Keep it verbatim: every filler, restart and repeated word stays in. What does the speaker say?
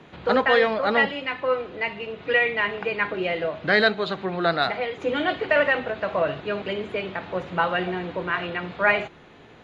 Total, ano po yung totally ano? na ko naging clear na hindi na ko yellow. Dahilan po sa formula na? Dahil sinunod ko talaga ang protocol, yung cleansing, tapos bawal nang kumain ng fries.